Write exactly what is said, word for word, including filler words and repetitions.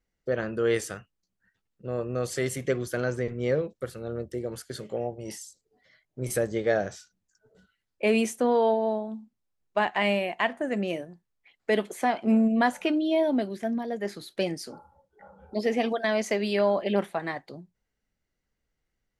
esperando esa. No, no sé si te gustan las de miedo, personalmente digamos que son como mis, mis allegadas. He visto ba- eh, hartas de miedo, pero sa- más que miedo me gustan más las de suspenso. No sé si alguna vez se vio El Orfanato.